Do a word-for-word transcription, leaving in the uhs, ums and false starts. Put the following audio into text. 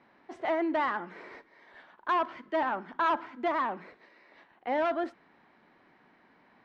And down. Up, down, up, down. Elbows